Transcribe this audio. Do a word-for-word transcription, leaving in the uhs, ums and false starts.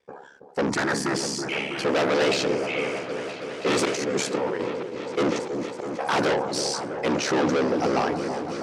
From Genesis to Revelation, it is a true story, in adults and children alike.